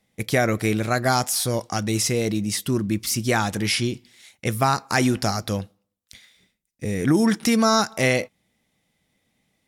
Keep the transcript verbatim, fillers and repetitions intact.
è chiaro che il ragazzo ha dei seri disturbi psichiatrici e va aiutato. Eh, l'ultima è